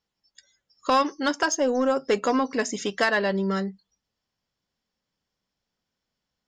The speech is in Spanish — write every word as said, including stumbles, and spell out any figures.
Home no está seguro de cómo clasificar al animal.